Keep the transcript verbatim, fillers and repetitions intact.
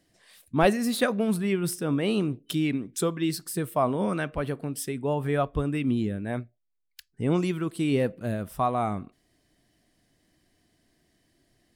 Mas existem alguns livros também que, sobre isso que você falou, né, pode acontecer igual veio a pandemia, né? Tem um livro que é, é, fala...